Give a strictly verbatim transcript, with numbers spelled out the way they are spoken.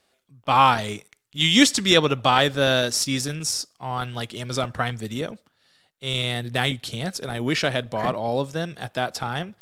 buy. You used to be able to buy the seasons on like Amazon Prime Video, and now you can't. And I wish I had bought all of them at that time.